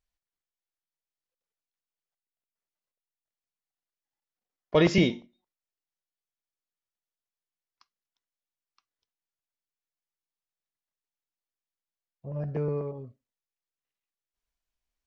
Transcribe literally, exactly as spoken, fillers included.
Polisi. Waduh.